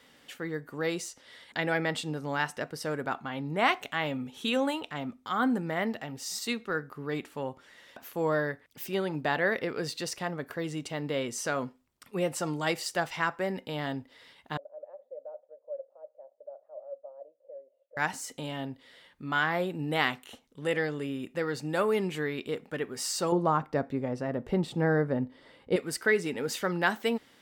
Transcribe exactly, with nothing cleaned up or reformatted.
for your grace. I know I mentioned in the last episode about my neck. I am healing. I am on the mend. I'm super grateful for feeling better. It was just kind of a crazy ten days. So we had some life stuff happen, and uh, I'm actually about to record a podcast about how our body carries stress, and my neck, literally, there was no injury, it, but it was so locked up, you guys. I had a pinched nerve, and it was crazy, and it was from nothing.